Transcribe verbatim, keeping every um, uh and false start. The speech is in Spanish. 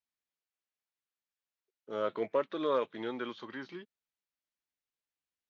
Ah, comparto la opinión del oso grizzly.